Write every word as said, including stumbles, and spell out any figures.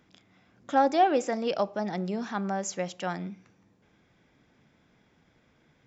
Claudia recently opened a new Hummus Restaurant